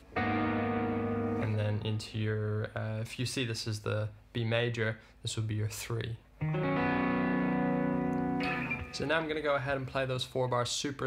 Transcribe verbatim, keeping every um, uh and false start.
And then into your, uh, if you see this is the B major, this would be your three. So now I'm going to go ahead and play those four bars super